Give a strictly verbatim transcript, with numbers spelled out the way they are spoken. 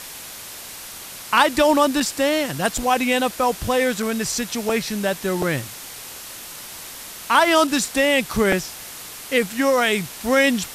I don't understand. That's why the N F L players are in the situation that they're in. I understand, Chris, if you're a fringe